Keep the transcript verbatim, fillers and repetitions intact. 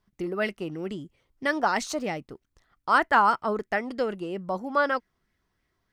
ತಿಳುವಳಿಕೆ ನೋಡಿ ನಂಗ್ ಆಶ್ಚರ್ಯ ಆಯ್ತು. ಆತ ಅವ್ರ್ ತಂಡದೋರ್ಗೆ ಬಹುಮಾನ